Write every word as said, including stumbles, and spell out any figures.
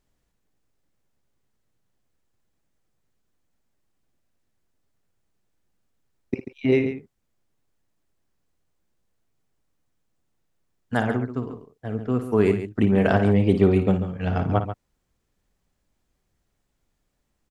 Eh, Naruto, Naruto fue el primer anime que yo vi cuando era más